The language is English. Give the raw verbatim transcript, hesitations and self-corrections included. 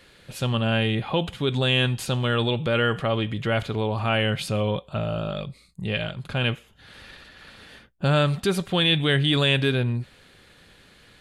someone I hoped would land somewhere a little better, probably be drafted a little higher. So, uh, yeah, I'm kind of um, disappointed where he landed, and